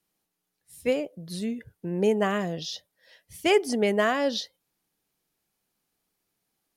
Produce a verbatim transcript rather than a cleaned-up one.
Fais du ménage. Fais du ménage